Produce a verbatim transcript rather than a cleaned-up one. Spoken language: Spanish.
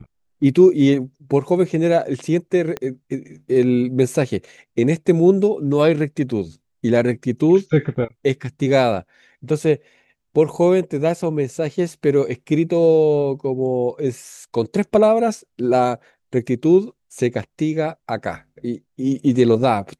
Y tú, y eh, por joven genera el siguiente re- eh, eh, el mensaje. En este mundo no hay rectitud y la rectitud Exacto. es castigada. Entonces, por joven te da esos mensajes, pero escrito como es con tres palabras, la rectitud se castiga acá y, y, y te los da.